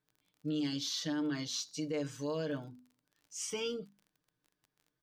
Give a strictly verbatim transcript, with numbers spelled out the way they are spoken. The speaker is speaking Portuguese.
minhas chamas te devoram sem